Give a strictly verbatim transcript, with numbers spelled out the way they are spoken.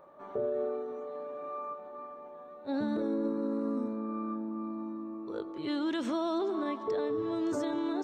Uh, we're beautiful like diamonds in the